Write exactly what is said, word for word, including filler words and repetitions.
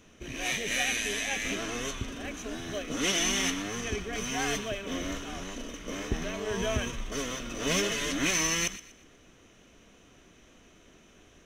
His action, excellent, excellent play. He did a great job playing on it now. And then we're done.